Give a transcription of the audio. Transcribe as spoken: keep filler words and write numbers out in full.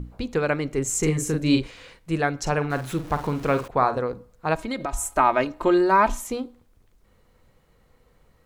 capito veramente il senso di, di lanciare una zuppa contro il quadro. Alla fine bastava incollarsi